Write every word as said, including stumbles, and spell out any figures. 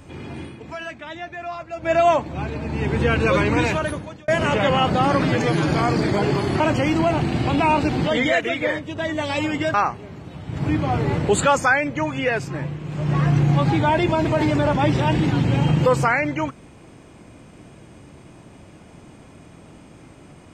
ऊपर से गालियां दे रहे हो आप लोग मेरे को। पुलिस वाले को कुछ जो है ना आपके जवाबदार शहीद हुआ ना बंदा आपसे पूछा ये चिताई लगाई हुई है उसका साइन क्यों किया इसने? उसकी गाड़ी बंद पड़ी है मेरा भाई शान तो साइन क्यों